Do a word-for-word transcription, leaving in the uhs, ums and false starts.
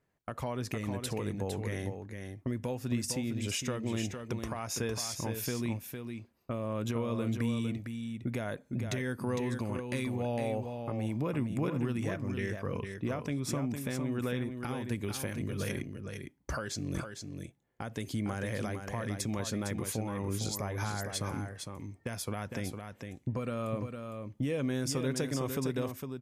I call this game the toilet bowl game. I mean, both of these teams are struggling. The process on Philly. Uh, Joel uh, Embiid. Embiid. We got, we got Derrick Rose Derrick going Rose AWOL. AWOL. I mean, what, I mean, what, what really what happened to Derrick Rose? Derrick Do y'all think it was something family related? family related? I don't think it was family related. related. Personally, personally, I think he might have had like partied too much the night before and was just like high or something. That's what I think. That's what I think. But uh, but uh, yeah, man. So they're taking on Philadelphia.